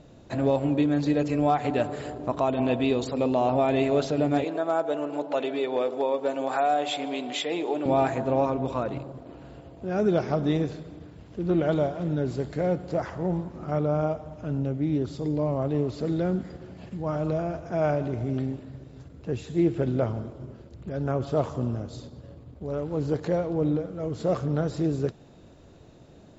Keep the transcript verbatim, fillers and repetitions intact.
وهم بمنزلة واحدة. فقال النبي صلى الله عليه وسلم إنما بنو المطلب وبنو هاشم شيء واحد. رواه البخاري. هذه الأحاديث تدل على أن الزكاة تحرم على النبي صلى الله عليه وسلم وعلى آله تشريفا لهم، لأنها أوساخ الناس، والزكاة والأوساخ الناس هي الزكاة.